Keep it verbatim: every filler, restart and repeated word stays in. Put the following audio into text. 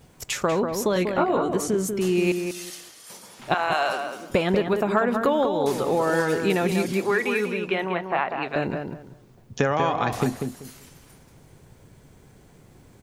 tropes, tropes like, like, oh, this is the uh, bandit with a heart of gold, or, you know, do you, where do you begin with that even? There are, I think,